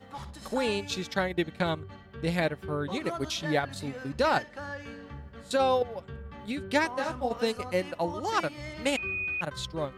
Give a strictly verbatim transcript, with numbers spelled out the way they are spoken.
queen, she's trying to become the head of her unit, which she absolutely does. So you've got that whole thing, and a lot of, man, a lot of strong